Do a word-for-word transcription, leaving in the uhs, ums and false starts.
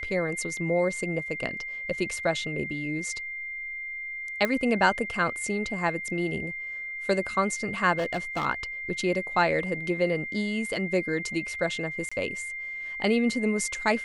appearance was more significant, if the expression may be used. Everything about the Count seemed to have its meaning, for the constant habit of thought which he had acquired had given an ease and vigor to the expression of his face, and even to the most trifling